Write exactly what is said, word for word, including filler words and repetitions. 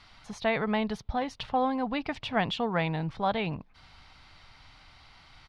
The state remained displaced following a week of torrential rain and flooding.